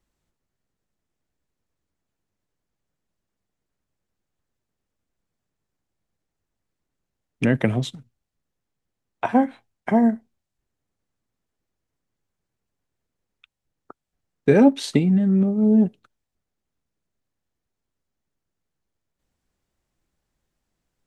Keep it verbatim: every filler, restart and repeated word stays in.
American Hustle. I, I, I've seen him movie.